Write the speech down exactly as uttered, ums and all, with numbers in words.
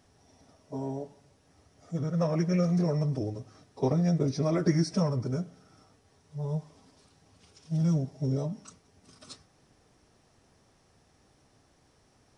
ഇതൊരു നാല് കിലോ എങ്കിലും ഉണ്ടെന്ന് തോന്നുന്നു. കുറെ ഞാൻ കഴിച്ചു. നല്ല ടേസ്റ്റ് ആണ് ഇതിന്. ഇങ്ങനെ ഊയാം.